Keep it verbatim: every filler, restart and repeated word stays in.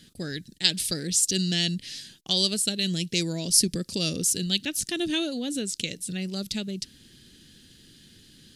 awkward at first, and then all of a sudden, like, they were all super close, and like that's kind of how it was as kids, and I loved how they t-